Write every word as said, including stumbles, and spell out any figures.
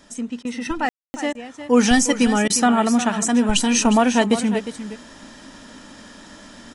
سیمپیک ششم وضعیت اورژانس بیمارستان، حالا مشخصا بیمارستان شما رو شاید بتونید